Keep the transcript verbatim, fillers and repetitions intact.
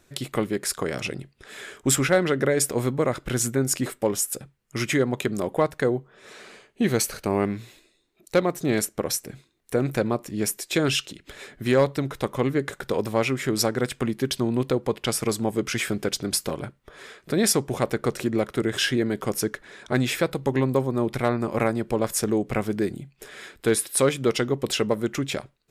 jakichkolwiek skojarzeń. Usłyszałem, że gra jest o wyborach prezydenckich w Polsce. Rzuciłem okiem na okładkę i westchnąłem. Temat nie jest prosty. Ten temat jest ciężki. Wie o tym ktokolwiek, kto odważył się zagrać polityczną nutę podczas rozmowy przy świątecznym stole. To nie są puchate kotki, dla których szyjemy kocyk, ani światopoglądowo neutralne oranie pola w celu uprawy dyni. To jest coś, do czego potrzeba wyczucia.